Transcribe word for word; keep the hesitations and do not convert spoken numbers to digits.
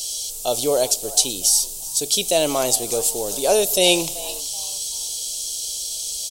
of your expertise. So keep that in mind as we go forward. The other thing